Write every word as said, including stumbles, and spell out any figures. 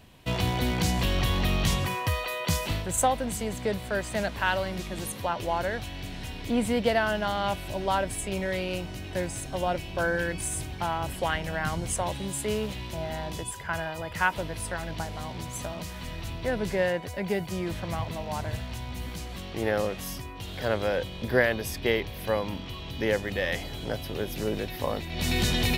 The Salton Sea is good for stand-up paddling because it's flat water. Easy to get on and off, a lot of scenery. There's a lot of birds uh, flying around the Salton Sea, and it's kind of like half of it's surrounded by mountains, so you have a good, a good view from out in the water. You know, it's kind of a grand escape from the everyday, and that's what it's really been fun.